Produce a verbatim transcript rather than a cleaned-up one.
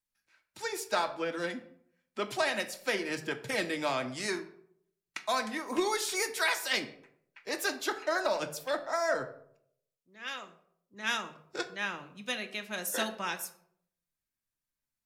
Please stop littering. The planet's fate is depending on you. On you? Who is she addressing? It's a journal. It's for her. No, no, no. You better give her a soapbox.